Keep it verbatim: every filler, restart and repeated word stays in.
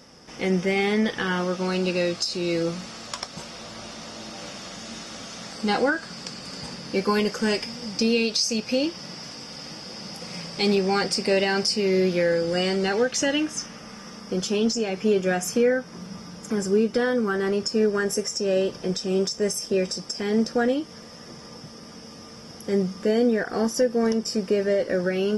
And then uh, we're going to go to Network. You're going to click D H C P, and you want to go down to your LAN network settings and change the I P address here, as we've done, one ninety-two dot one sixty-eight, and change this here to ten twenty. And then you're also going to give it a range